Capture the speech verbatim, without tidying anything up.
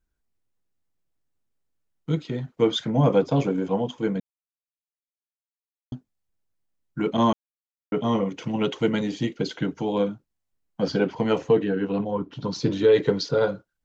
OK. Ouais, parce que moi, Avatar, je l'avais vraiment trouvé magn le un le un, heu, tout le monde l'a trouvé magnifique parce que pour, heu, bah, c'est la première fois qu'il y avait vraiment, heu, tout en C G I comme ça.